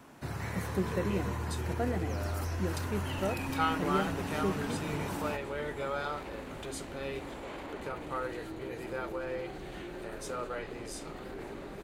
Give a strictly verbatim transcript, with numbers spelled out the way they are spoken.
Escoltaríem els capellanets i els fills d'or farien the calendars you can play where, go out and participate, become part of your community that way, and celebrate these